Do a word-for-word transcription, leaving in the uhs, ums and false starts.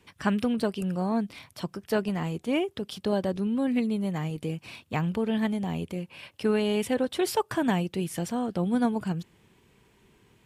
감동적인 건 적극적인 아이들, 또 기도하다 눈물 흘리는 아이들, 양보를 하는 아이들, 교회에 새로 출석한 아이도 있어서 너무너무 감